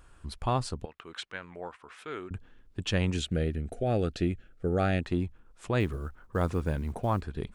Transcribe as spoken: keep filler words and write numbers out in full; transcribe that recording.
it's possible to expend more for food, the change is made in quality, variety, flavor, rather than in quantity.